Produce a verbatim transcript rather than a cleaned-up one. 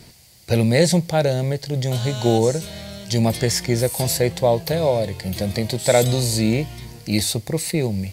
pelo mesmo parâmetro de um rigor de uma pesquisa conceitual teórica. Então, eu tento traduzir isso para o filme.